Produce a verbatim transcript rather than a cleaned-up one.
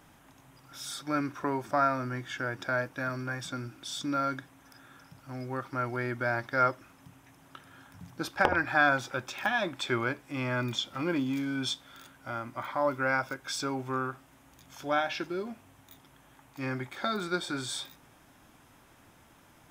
slim profile and make sure I tie it down nice and snug. I'll work my way back up. This pattern has a tag to it, and I'm going to use um, a holographic silver Flashabou. And because this is